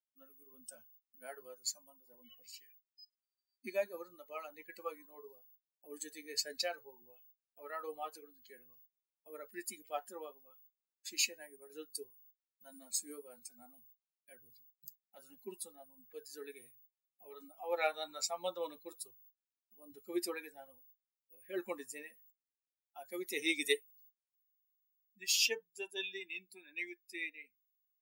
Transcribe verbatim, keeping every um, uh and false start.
ನನಗಿರುವಂತ ಗಾಢವಾದ ಸಂಬಂಧದ ಒಂದು ಪರಿಚಯ. ಹೀಗಾಗಿ ಅವರನ್ನ ಬಹಳ ನಿಕಟವಾಗಿ ನೋಡುವ, ಅವ್ರ ಜೊತೆಗೆ ಸಂಚಾರ ಹೋಗುವ, ಅವರಾಡುವ ಮಾತುಗಳನ್ನು ಕೇಳುವ, ಅವರ ಪ್ರೀತಿಗೆ ಪಾತ್ರವಾಗುವ ಶಿಷ್ಯನಾಗಿ ಬೆಳೆದದ್ದು ನನ್ನ ಸುಯೋಗ ಅಂತ ನಾನು ಹೇಳ್ಬೋದು. ಅದನ್ನು ಕುರಿತು ನಾನು ಒಂದು ಪದ್ಯದೊಳಗೆ ಅವರನ್ನು ಅವರ ನನ್ನ ಸಂಬಂಧವನ್ನು ಕುರಿತು ಒಂದು ಕವಿತೆಯೊಳಗೆ ನಾನು ಹೇಳ್ಕೊಂಡಿದ್ದೇನೆ. ಆ ಕವಿತೆ ಹೀಗಿದೆ. ನಿಶ್ಶಬ್ದದಲ್ಲಿ ನಿಂತು ನೆನೆಯುತ್ತೇನೆ,